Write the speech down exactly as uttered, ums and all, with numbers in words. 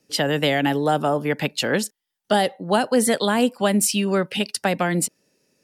each other there. And I love all of your pictures. But what was it like once you were picked by Barnes?